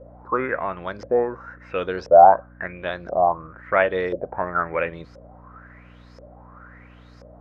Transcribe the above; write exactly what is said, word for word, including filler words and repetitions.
on Wednesdays, so there's that, and then um, Friday, depending on what I need.